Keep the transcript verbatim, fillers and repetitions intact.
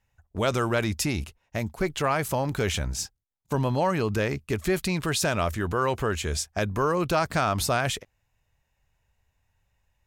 weather-ready teak, and quick-dry foam cushions. For Memorial Day, get fifteen percent off your Burrow purchase at burrow dot com slash